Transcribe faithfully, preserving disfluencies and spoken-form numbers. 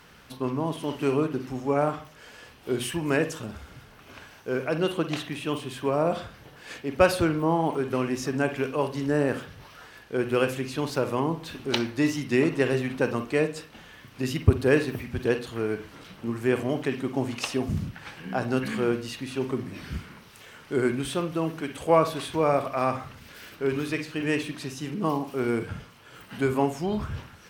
en ce moment sont heureux de pouvoir euh, soumettre euh, à notre discussion ce soir, et pas seulement euh, dans les cénacles ordinaires euh, de réflexion savante, euh, des idées, des résultats d'enquête, des hypothèses, et puis peut-être, euh, nous le verrons, quelques convictions à notre euh, discussion commune. Euh, nous sommes donc trois ce soir à euh, nous exprimer successivement euh, devant vous.